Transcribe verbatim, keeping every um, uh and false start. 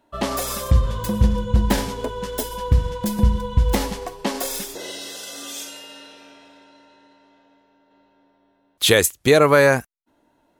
Часть первая.